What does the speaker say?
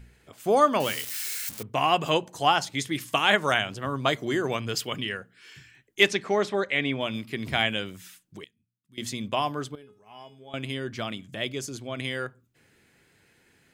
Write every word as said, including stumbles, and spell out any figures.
Formerly, the Bob Hope Classic used to be five rounds. I remember Mike Weir won this one year. It's a course where anyone can kind of win. We've seen Bombers win. Rahm won here. Johnny Vegas has won here.